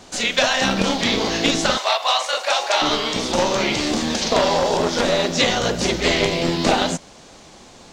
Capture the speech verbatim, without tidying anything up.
Тебя я любил и сам попался в капкан свой. Что же делать теперь?